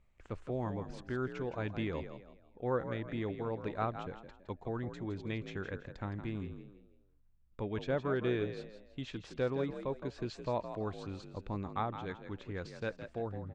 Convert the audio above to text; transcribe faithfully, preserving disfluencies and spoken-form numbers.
the form of spiritual ideal, or it may be a worldly object, according to his nature at the time being. But whichever it is, he should steadily focus his thought forces upon the object which he has set before him.